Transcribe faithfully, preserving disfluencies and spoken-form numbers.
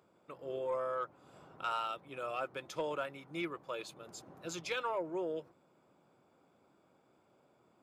or uh, you know, I've been told I need knee replacements. As a general rule,